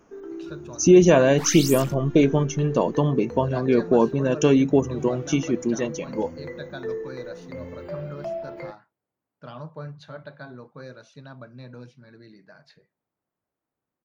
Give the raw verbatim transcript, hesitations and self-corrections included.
接下来气旋从背风群岛东北方向掠过，并在这一过程中继续逐渐减弱。ત્રાણું point છ ટકા લોકોએ રસીના બંને ડોઝ મેળવી લીધા છે.